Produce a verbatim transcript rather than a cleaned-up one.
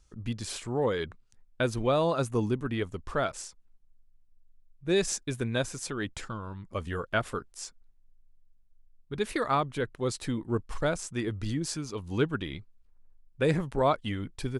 be destroyed, as well as the liberty of the press. This is the necessary term of your efforts. But if your object was to repress the abuses of liberty, they have brought you to the